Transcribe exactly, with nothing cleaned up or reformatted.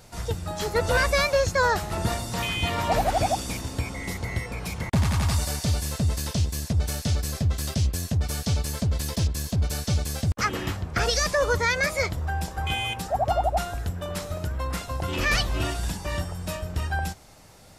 き気づきませんでした。あ、ありがとうございます。はい。